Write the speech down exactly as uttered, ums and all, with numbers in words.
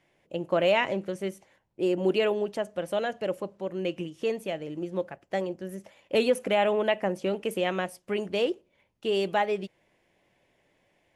en Corea, entonces eh, murieron muchas personas, pero fue por negligencia del mismo capitán. Entonces ellos crearon una canción que se llama Spring Day, que va dedicada